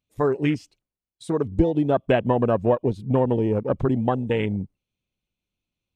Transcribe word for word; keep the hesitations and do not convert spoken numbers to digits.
for at least sort of building up that moment of what was normally a, a pretty mundane